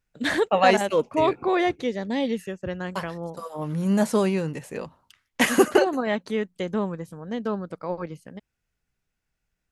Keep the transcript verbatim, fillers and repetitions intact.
なっかわいたらそうってい高う。校野球じゃないですよ、それなんあ、かもう。そう、みんなそう言うんですよ。だってプロの野球ってドームですもんね。ドームとか多いですよね。